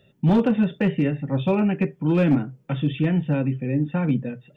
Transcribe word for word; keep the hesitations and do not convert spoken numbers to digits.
Moltes espècies resolen aquest problema associant-se a diferents hàbitats